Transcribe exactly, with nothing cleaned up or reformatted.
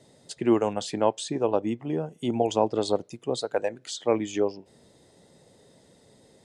Va escriure una sinopsi de la Bíblia i molts altres articles acadèmics religiosos.